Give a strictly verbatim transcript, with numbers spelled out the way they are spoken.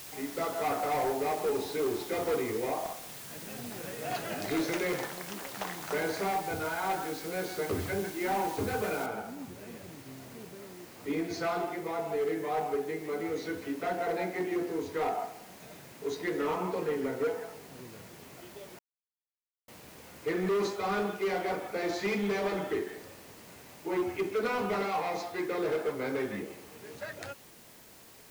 फीता काटा होगा तो उससे उसका बनी हुआ, जिसने पैसा बनाया, जिसने सैंक्शन किया, उसने बनाया। तीन साल के बाद मेरे बाद बिल्डिंग बनी, उसे फीता करने के लिए तो उसका उसके नाम तो नहीं लगे। हिंदुस्तान के अगर तहसील लेवल पे कोई इतना बड़ा हॉस्पिटल है तो मैंने दिया।